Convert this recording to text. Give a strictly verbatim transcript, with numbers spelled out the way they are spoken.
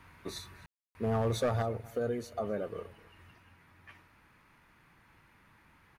May also have ferries available.